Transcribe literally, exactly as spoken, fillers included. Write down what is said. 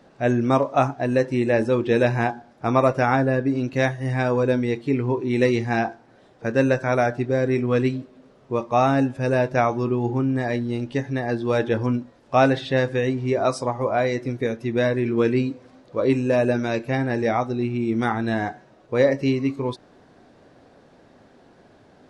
المرأة التي لا زوج لها أمر تعالى بإنكاحها ولم يكله إليها، فدلت على اعتبار الولي، وقال فلا تعضلوهن أن ينكحن أزواجهن. قال الشافعي هي أصرح آية في اعتبار الولي، وإلا لما كان لعضله معنى. ويأتي ذكر